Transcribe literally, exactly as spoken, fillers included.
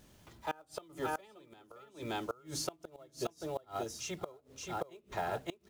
have some of your family member family members use something like this, something like uh, this cheapo cheapo uh, ink pad, ink